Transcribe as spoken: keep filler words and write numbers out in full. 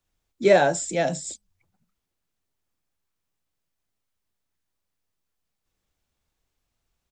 Yes, yes.